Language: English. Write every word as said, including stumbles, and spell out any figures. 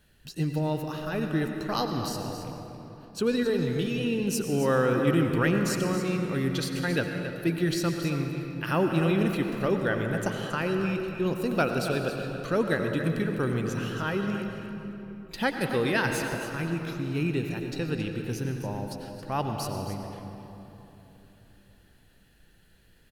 involve a high degree of problem solving. So whether you're in meetings or you're doing brainstorming or you're just trying to figure something out, you know, even if you're programming, that's a highly, you don't think about it this way, but programming, do computer programming is a highly technical, yes, but highly creative activity because it involves problem solving